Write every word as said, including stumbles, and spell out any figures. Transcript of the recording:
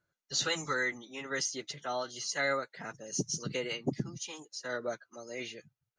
The Swinburne University of Technology Sarawak campus is located in Kuching, Sarawak, Malaysia.